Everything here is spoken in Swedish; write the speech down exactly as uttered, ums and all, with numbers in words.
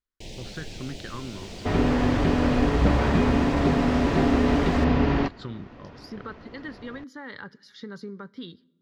Jag har sett så mycket annat. Som, ja. Sympati, jag vill inte säga att känna sympati.